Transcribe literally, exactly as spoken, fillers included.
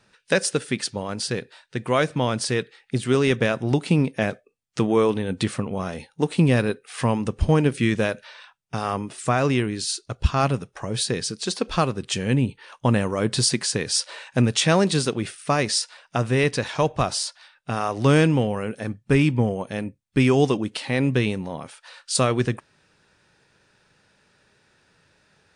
That's the fixed mindset. The growth mindset is really about looking at the world in a different way, looking at it from the point of view that um, failure is a part of the process. It's just a part of the journey on our road to success. And the challenges that we face are there to help us uh, learn more and, and be more and be all that we can be in life. So with a